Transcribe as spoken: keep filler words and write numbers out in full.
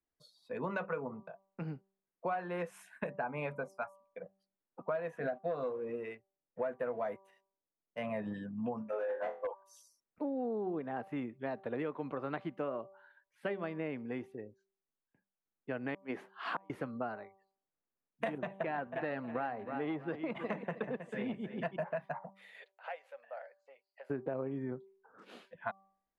Segunda pregunta. Uh-huh. ¿Cuál es, también esto es fácil, creo, cuál es el apodo de Walter White en el mundo de las drogas? Uy, nada, sí, mira, te lo digo con personaje y todo. Say my name, le dices. Your name is Heisenberg. You got them right, le dices. Sí, sí. Heisenberg, sí. Eso está buenísimo.